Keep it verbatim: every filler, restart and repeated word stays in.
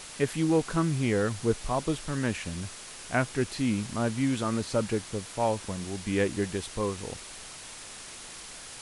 If you will come here, with Papa's permission, after tea, my views on the subject of Falkland will be at your disposal.